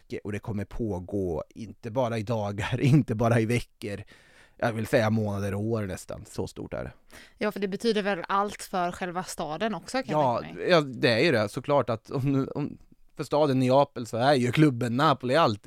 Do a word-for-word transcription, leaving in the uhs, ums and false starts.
och det kommer pågå inte bara i dagar, inte bara i veckor. Jag vill säga månader och år nästan. Så stort är det. Ja, för det betyder väl allt för själva staden också, kan ja, jag ja, det är ju det. Såklart att om, om, för staden Neapel så är ju klubben Napoli allt.